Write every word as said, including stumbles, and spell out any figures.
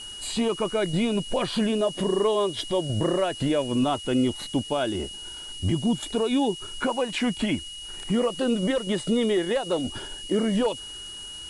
Все как один пошли на фронт, чтоб братья в НАТО не вступали. Бегут в строю ковальчуки, и Ротенберги с ними рядом и рвет